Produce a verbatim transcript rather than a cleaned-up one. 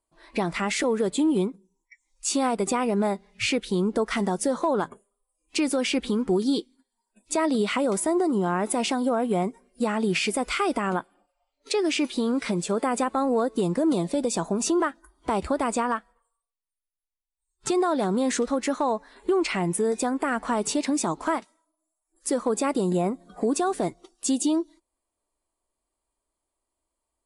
让它受热均匀。亲爱的家人们，视频都看到最后了。制作视频不易，家里还有三个女儿在上幼儿园，压力实在太大了。这个视频恳求大家帮我点个免费的小红心吧，拜托大家啦！煎到两面熟透之后，用铲子将大块切成小块，最后加点盐、胡椒粉、鸡精。